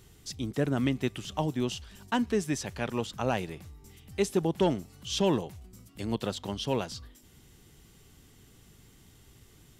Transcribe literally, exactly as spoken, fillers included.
internamente tus audios antes de sacarlos al aire. Este botón solo en otras consolas